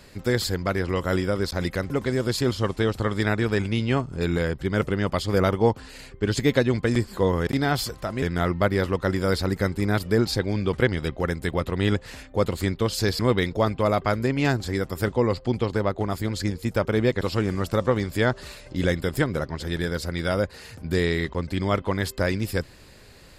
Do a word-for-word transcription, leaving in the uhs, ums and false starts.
en varias localidades de Alicante, lo que dio de sí el sorteo extraordinario del Niño. El primer premio pasó de largo, pero sí que cayó un pellizco también en varias localidades alicantinas del segundo premio, del cuarenta y cuatro mil cuatrocientos sesenta y nueve. En cuanto a la pandemia, enseguida te acerco los puntos de vacunación sin cita previa que estos hoy en nuestra provincia y la intención de la Consellería de Sanidad de continuar con esta iniciativa.